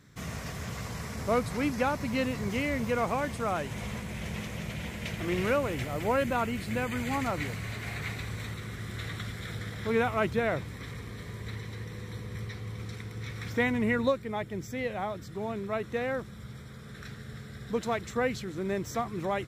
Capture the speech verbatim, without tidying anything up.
Folks, we've got to get it in gear and get our hearts right. I mean, really, I worry about each and every one of you. Look at that right there. Standing here looking, I can see it, how it's going right there. Looks like tracers, and then something's right